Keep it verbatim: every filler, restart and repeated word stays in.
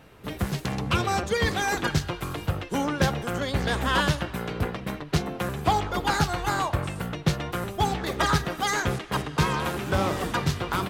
I'm a dreamer who left the dream behind. Hope the one lost won't be hard to find. Love, I'm